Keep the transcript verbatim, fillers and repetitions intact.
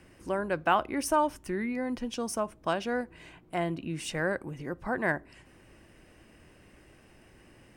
learned about yourself through your intentional self-pleasure and you share it with your partner.